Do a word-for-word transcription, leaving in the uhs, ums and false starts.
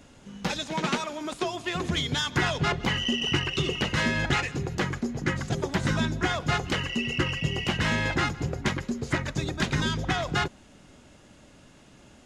I just wanna holler when my soul feels free. Now blow. Ooh, get it. Step a whistle and blow. Suck it till you begin now blow.